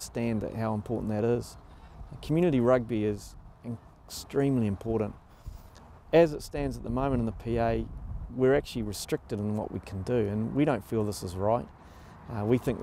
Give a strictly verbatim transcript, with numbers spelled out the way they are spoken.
understand how important that is. Community rugby is extremely important. As it stands at the moment in the P A, we're actually restricted in what we can do, and we don't feel this is right. Uh, we think